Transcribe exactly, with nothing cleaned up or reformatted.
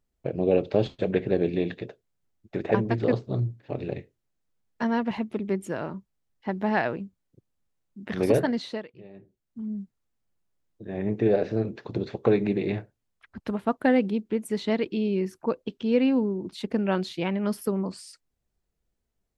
ما جربتهاش قبل كده بالليل كده. انت بتحب البيتزا اعتقد اصلا ولا ايه؟ انا بحب البيتزا، اه بحبها قوي، بخصوصا بجد؟ الشرقي. يعني مم. يعني انت اساسا انت كنت بتفكري تجيبي ايه؟ كنت بفكر اجيب بيتزا شرقي، سجق كيري وتشيكن رانش، يعني نص ونص.